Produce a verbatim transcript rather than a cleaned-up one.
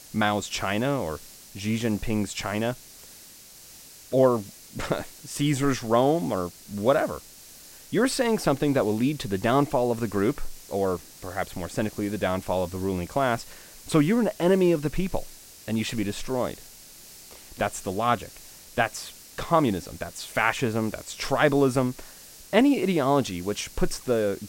Mao's China or Xi Jinping's China or Caesar's Rome or whatever. You're saying something that will lead to the downfall of the group, or perhaps more cynically, the downfall of the ruling class, so you're an enemy of the people, and you should be destroyed. That's the logic. That's communism. That's fascism. That's tribalism. Any ideology which puts the